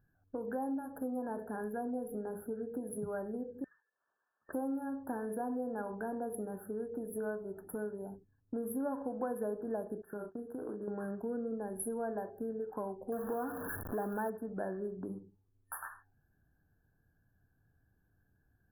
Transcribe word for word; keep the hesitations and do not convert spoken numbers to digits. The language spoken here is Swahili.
Uganda, Kenya na Tanzania zinashiriki ziwa lipi? Kenya, Tanzania na Uganda zinashiriki ziwa Victoria. Ni ziwa kubwa zaidi la kitropiki ulimwenguni na ziwa la pili kwa ukubwa la maji baridi.